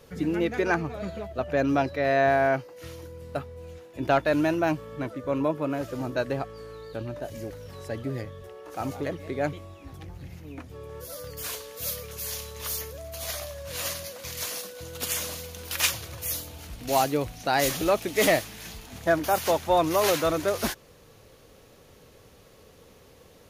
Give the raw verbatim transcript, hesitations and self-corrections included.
Sini pin lah, lapen bang ke, toh entertainment bang, nang pipon bom pun nang cuma tak deh, cuma tak juk saju he, kam klem pikan. Buat jo, saya tu lok suke he, hem kar kokpon lok lo dono tu.